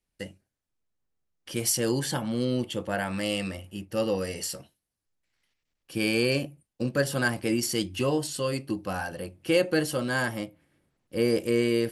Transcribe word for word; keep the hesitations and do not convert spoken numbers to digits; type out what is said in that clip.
que se usa mucho para memes y todo eso, que es un personaje que dice yo soy tu padre. ¿Qué personaje eh, eh,